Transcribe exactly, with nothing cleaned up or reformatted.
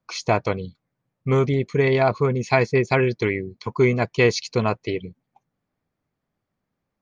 クした後に、ムービープレイヤー風に再生されるという得意な形式となっている。